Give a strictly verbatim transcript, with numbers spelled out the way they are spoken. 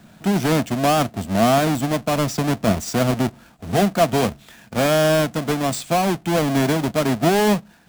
gente, o Marcos, mais uma para Sametá, Serra do Roncador. É, também no asfalto, Almeirão do Parigô,